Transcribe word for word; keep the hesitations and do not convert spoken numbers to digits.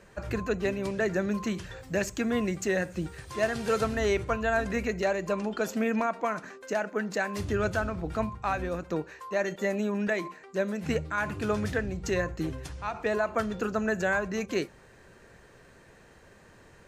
વાત કરીએ તો જેની ઊંડાઈ જમીનથી દસ કિમી નીચે હતી। ત્યારે મિત્રો તમને એ પણ જણાવી દઈએ કે જ્યારે જમ્મુ કાશ્મીરમાં પણ ચાર પોઈન્ટ ચારની તીવ્રતાનો ભૂકંપ આવ્યો હતો ત્યારે તેની ઊંડાઈ જમીનથી આઠ કિલોમીટર નીચે હતી। આ પહેલાં પણ મિત્રો તમને જણાવી દઈએ કે